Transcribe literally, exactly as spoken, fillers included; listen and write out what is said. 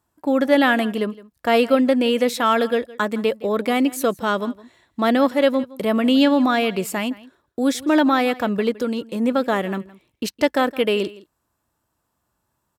കൂടുതലാണെങ്കിലും കൈകൊണ്ട് നെയ്ത ഷാളുകൾ അതിന്റെ ഓർഗാനിക് സ്വഭാവം, മനോഹരവും രമണീയവുമായ ഡിസൈൻ, ഊഷ്മളമായ കമ്പിളിത്തുണി എന്നിവ കാരണം ഇഷ്ടക്കാർക്കിടയിൽ